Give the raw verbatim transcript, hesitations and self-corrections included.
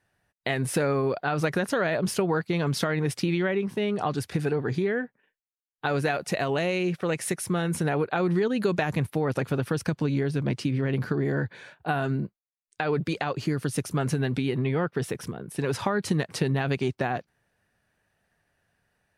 And so I was like, that's all right. I'm still working. I'm starting this T V writing thing. I'll just pivot over here. I was out to L A for like six months and I would I would really go back and forth. Like for the first couple of years of my T V writing career, um, I would be out here for six months and then be in New York for six months. And it was hard to, to navigate that.